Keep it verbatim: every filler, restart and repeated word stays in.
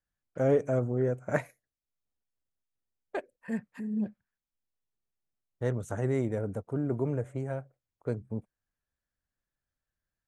Đấy, à, vui vậy ta. هي مستحيل ايه ده, ده كل جملة فيها كنت.